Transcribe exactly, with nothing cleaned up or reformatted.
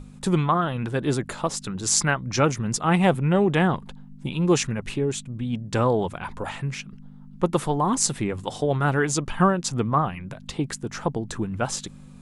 To the mind that is accustomed to snap judgments, I have no doubt the Englishman appears to be dull of apprehension. But the philosophy of the whole matter is apparent to the mind that takes the trouble to investigate.